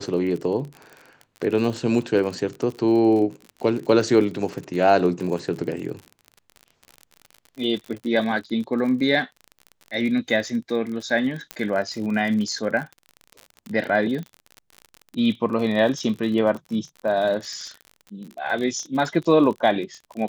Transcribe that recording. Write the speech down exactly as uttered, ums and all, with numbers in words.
se lo vi de todo, pero no sé mucho de conciertos. ¿Tú, cuál, cuál ha sido el último festival o último concierto que has ido? Eh, pues digamos, aquí en Colombia hay uno que hacen todos los años, que lo hace una emisora de radio, y por lo general siempre lleva artistas, a veces, más que todo locales, como